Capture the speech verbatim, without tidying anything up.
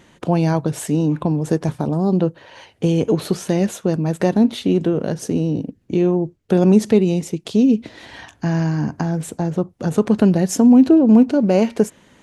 põe algo assim, como você está falando, é, o sucesso é mais garantido. Assim, eu, pela minha experiência aqui, a- as, as, op- as oportunidades são muito, muito abertas.